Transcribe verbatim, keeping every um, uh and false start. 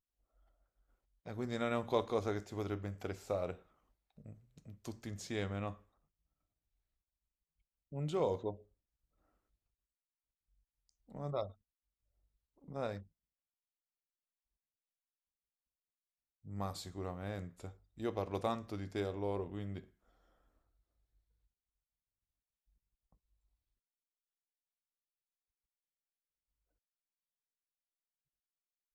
E quindi non è un qualcosa che ti potrebbe interessare. Un- un Tutto insieme, no? Un gioco. Ma dai, dai. Ma sicuramente. Io parlo tanto di te a loro, quindi...